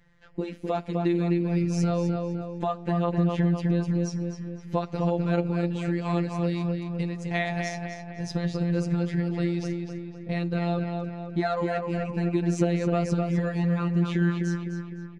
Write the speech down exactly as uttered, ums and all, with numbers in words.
We fucking do anyway, so fuck the health insurance business, fuck the whole medical industry, honestly, in its ass, especially in this country at least. And uh, yeah, I don't have anything good to say about Secure and health insurance.